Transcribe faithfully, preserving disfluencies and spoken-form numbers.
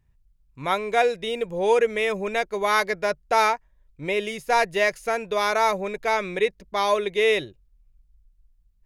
मङ्गल दिन भोरमे हुनक वाग्दत्ता, मेलिसा जैक्सन द्वारा हुनका मृत पाओल गेल।